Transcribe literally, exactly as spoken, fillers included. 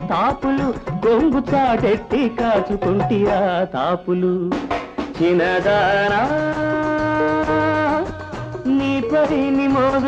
తాపులు కొంగు చాటెట్టి కాచుకుంటియా తాపులు చిన్నదానా నీ పైని మోగు